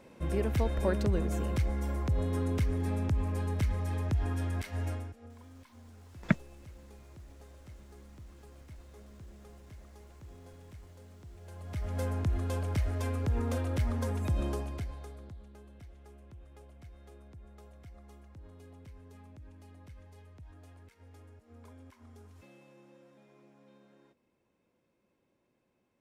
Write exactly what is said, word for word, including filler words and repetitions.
Beautiful Portaluzzi.